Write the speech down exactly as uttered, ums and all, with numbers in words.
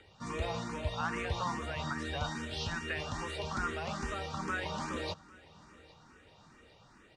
ありがとうございました。終点細村ラインワーク前に到着。